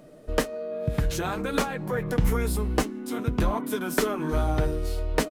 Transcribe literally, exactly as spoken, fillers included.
Shine the light, break the prism, turn the dark to the sunrise.